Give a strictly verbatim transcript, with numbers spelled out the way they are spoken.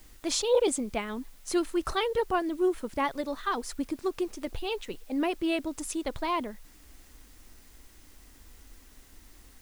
The shade isn't down, so if we climbed up on the roof of that little house, we could look into the pantry and might be able to see the platter.